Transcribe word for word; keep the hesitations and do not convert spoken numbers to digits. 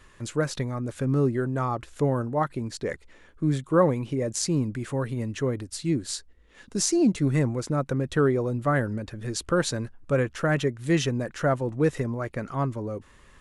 resting on the familiar knobbed thorn walking stick, whose growing he had seen before he enjoyed its use. The scene to him was not the material environment of his person, but a tragic vision that traveled with him like an envelope.